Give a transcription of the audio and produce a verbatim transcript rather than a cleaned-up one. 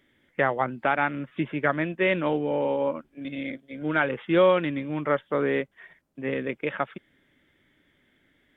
que aguantaran físicamente, no hubo ni ninguna lesión ni ningún rastro de, de, de queja física.